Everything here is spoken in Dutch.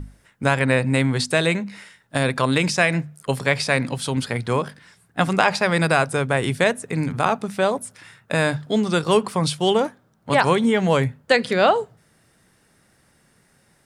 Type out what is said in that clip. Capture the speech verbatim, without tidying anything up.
Daarin uh, nemen we stelling. Uh, dat kan links zijn of rechts zijn of soms rechtdoor. En vandaag zijn we inderdaad uh, bij Yvette in Wapenveld. Uh, onder de rook van Zwolle. Wat ja. woon je hier mooi. Dankjewel.